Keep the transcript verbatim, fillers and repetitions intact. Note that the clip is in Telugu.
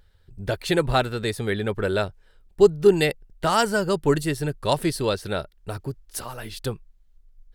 దక్షిణ భారతదేశం వెళ్ళినప్పుడల్లా, పొద్దున్నే తాజాగా పొడి చేసిన కాఫీ సువాసన నాకు చాలా ఇష్టం.